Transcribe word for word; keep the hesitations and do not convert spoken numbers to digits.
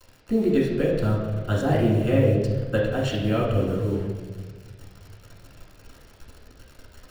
I think it is better, as I inherit, that I should be out on the roof.